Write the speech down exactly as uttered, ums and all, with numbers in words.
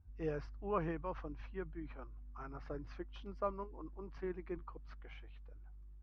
Er ist Urheber von vier Büchern, einer Science-Fiction-Sammlung und unzähligen Kurzgeschichten.